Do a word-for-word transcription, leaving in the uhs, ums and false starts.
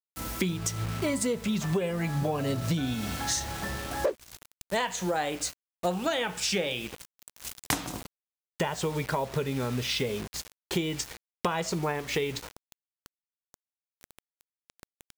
feet as if he's wearing one of these. That's right, a lampshade. That's what we call putting on the shades. Kids, buy some lampshades.